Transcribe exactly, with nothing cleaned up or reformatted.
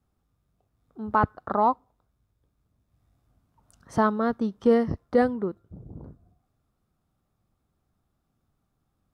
empat rock sama tiga dangdut.